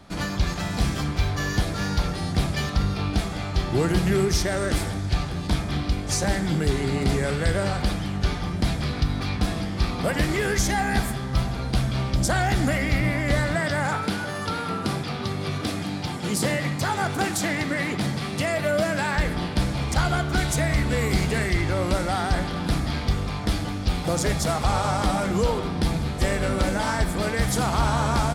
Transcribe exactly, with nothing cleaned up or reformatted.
Wouldn't you, Sheriff, send me a letter? Wouldn't you, Sheriff, send me a letter? He said, come up and see me, dead or alive. Come up and see me, dead or alive. Cause it's a hard road, dead or alive, but it's a hard